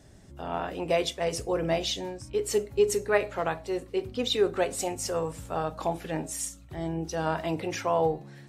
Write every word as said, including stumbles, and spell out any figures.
uh, engage-based automations. It's a, it's a great product. It, it gives you a great sense of uh, confidence and, uh, and control